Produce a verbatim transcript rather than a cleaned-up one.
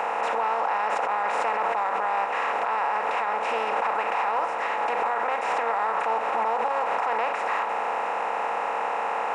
as well as our Santa Barbara uh, County Public Health Departments through our mobile clinics.